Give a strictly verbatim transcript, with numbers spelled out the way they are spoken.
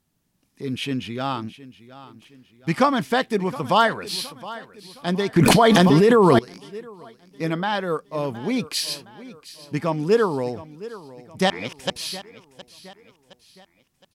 in Xinjiang become infected with the virus, and they could quite literally, in a matter of weeks, become literal deaths.